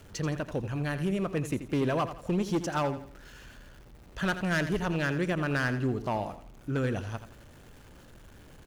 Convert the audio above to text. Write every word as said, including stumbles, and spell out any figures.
ใช่ไหมแต่ผมทำงานที่นี่มาเป็นสิบปีแล้วว่าคุณไม่คิดจะเอาพนักงานที่ทำงานด้วยกันมานานอยู่ต่อเลยเหรอครับ